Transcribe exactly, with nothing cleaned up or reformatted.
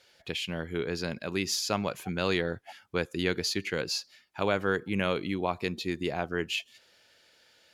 practitioner who isn't at least somewhat familiar with the Yoga Sutras. However, you know, you walk into the average